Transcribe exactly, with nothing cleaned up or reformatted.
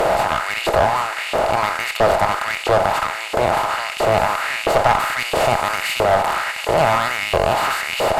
It's about free time, so, yeah,